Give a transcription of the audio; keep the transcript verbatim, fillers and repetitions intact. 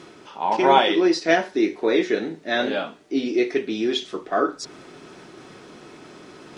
All came right. up with at least half the equation, and yeah. it could be used for parts.